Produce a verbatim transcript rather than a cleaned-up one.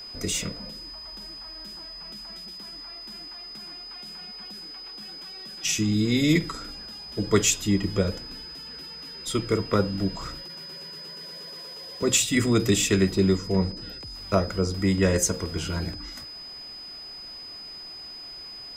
будущем. Чик. О, почти, ребят. Супер пэтбук. Почти вытащили телефон. Так, разбей яйца, побежали.